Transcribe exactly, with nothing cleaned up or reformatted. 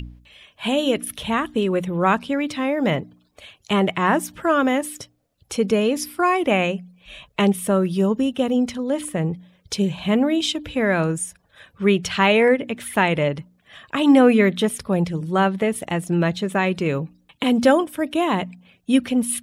Hey, it's Kathy with Rock Your Retirement. And as promised, today's Friday, and so you'll be getting to listen to Henry Shapiro's Retired Excited. I know you're just going to love this as much as I do. And don't forget, you can